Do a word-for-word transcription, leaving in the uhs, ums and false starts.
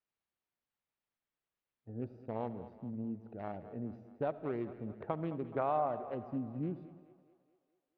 And this psalmist, he needs God, and he's separated from coming to God as he's used to.